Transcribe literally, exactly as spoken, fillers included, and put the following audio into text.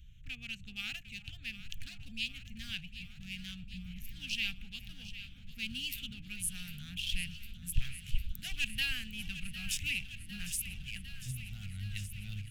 Prvo razgovarati o tome kako mijenjati navike koje nam ne služe, a pogotovo koje nisu dobro za naše zdravlje. Dobar dan i dobrodošli u naš studio.